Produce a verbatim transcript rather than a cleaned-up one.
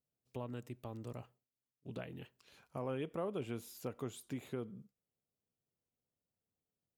planéty Pandora. Údajne. Ale je pravda, že z, ako z tých